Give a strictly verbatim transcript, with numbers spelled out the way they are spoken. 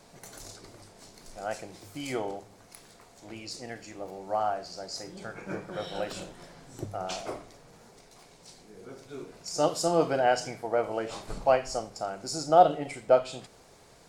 And I can feel Lee's energy level rise as I say turn to the book of Revelation. Uh, yeah, let's do it. Some, some have been asking for Revelation for quite some time. This is not an introduction